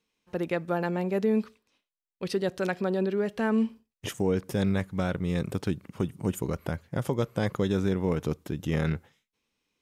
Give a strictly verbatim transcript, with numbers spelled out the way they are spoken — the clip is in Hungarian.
pedig ebből nem engedünk. Úgyhogy ettől nagyon örültem. És volt ennek bármilyen, tehát hogy, hogy, hogy fogadták? Elfogadták, vagy azért volt ott egy ilyen